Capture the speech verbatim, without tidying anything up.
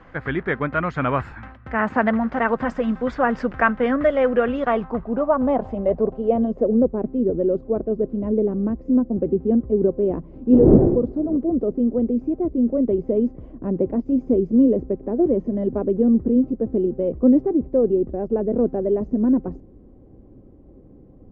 Felipe, cuéntanos a Navaz. Casa de Monzaragoza se impuso al subcampeón de la Euroliga, el Çukurova Mersin de Turquía, en el segundo partido de los cuartos de final de la máxima competición europea. Y lo hizo por solo un punto, cincuenta y siete a cincuenta y seis, ante casi seis mil espectadores en el pabellón Príncipe Felipe. Con esta victoria y tras la derrota de la semana pasada,